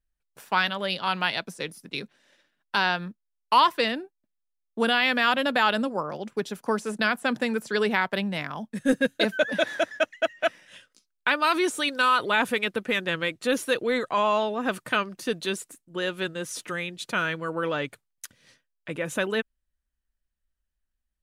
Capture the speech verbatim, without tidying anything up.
finally on my episodes to do. Um, often when I am out and about in the world, which of course is not something that's really happening now. if I'm obviously not laughing at the pandemic, just that we all have come to just live in this strange time where we're like, I guess I live